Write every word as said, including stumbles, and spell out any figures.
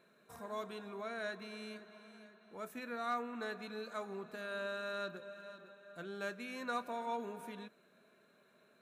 بالوادي وفرعون ذي الأوتاد الذين طغوا في الأرض